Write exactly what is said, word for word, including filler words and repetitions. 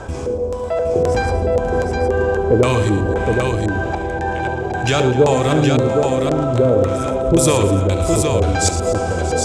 الهی الهی گردارم گردارم در گذاری در خزاری